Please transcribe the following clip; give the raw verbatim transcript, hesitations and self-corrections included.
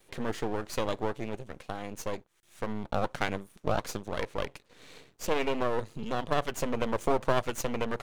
commercial work, so like working with different clients, like from all kind of walks of life. Like some of them are non-profit, some of them are for-profit, some of them are